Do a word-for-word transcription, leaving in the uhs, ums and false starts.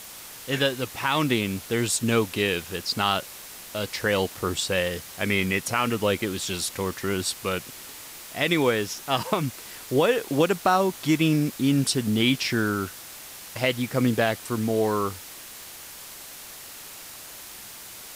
The, the pounding, there's no give. It's not a trail per se. I mean, it sounded like it was just torturous, but anyways, um, what what about getting into nature had you coming back for more